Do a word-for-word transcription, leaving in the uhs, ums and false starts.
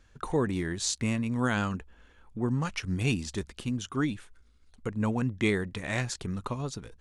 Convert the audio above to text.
The courtiers standing round were much amazed at the king's grief, but no one dared to ask him the cause of it.